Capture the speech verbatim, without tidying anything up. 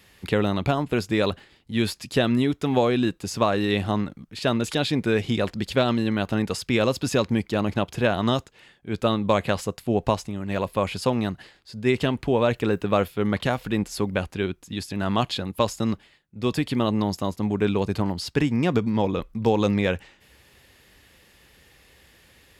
Carolina Panthers del. Just Cam Newton var ju lite svajig, han kändes kanske inte helt bekväm i och med att han inte har spelat speciellt mycket, han har knappt tränat utan bara kastat två passningar under hela försäsongen. Så det kan påverka lite varför McCaffrey inte såg bättre ut just i den här matchen. Fastän då tycker man att någonstans de borde låtit honom springa bollen mer.